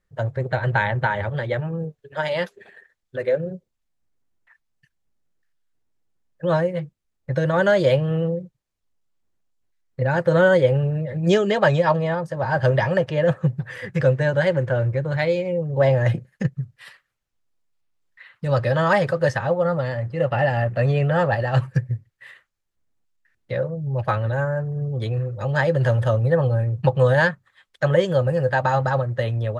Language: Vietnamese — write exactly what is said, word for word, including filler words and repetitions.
Thằng tên anh Tài, anh Tài không nào dám nói hé, là kiểu đúng rồi. Thì tôi nói nó dạng, thì đó tôi nói nó dạng như nếu mà như ông nghe nó sẽ bảo là thượng đẳng này kia đó. Chứ còn tôi tôi thấy bình thường, kiểu tôi thấy quen rồi. Nhưng mà kiểu nó nói thì có cơ sở của nó mà, chứ đâu phải là tự nhiên nó nói vậy đâu. Kiểu một phần là nó diện ông thấy bình thường thường, như nếu mà người một người á, tâm lý người mấy người ta bao bao mình tiền nhiều quá